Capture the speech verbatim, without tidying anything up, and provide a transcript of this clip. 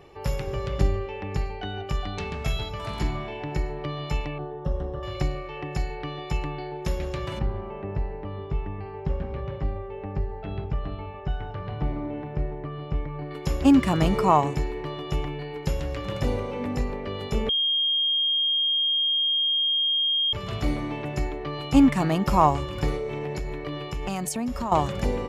Incoming call. Incoming call. Answering call.